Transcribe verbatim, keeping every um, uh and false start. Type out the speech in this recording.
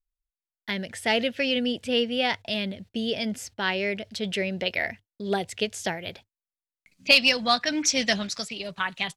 I'm excited for you to meet Tavia and be inspired to dream bigger. Let's get started. Tavia, welcome to the Homeschool C E O podcast.